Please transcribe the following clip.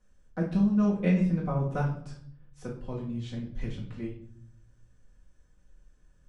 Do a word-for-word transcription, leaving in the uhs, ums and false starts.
I don't know anything about that, said Polynesia impatiently.